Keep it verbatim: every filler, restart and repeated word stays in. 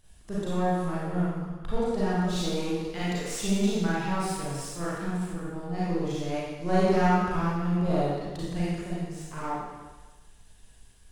the door of my room, pulled down the shade, and exchanging my house dress for a comfortable negligee, lay down upon my bed to think things out.